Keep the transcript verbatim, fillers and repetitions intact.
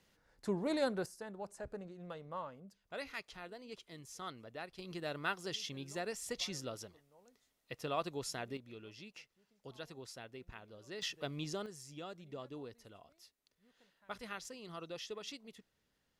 To really understand what's happening in my mind. برای هک کردن یک انسان و درک اینکه در مغزش چی میگذره سه چیز لازمه. اطلاعات گسترده بیولوژیک، قدرت گسترده پردازش و میزان زیادی داده و اطلاعات. وقتی هر سه اینها رو داشته باشید میتونید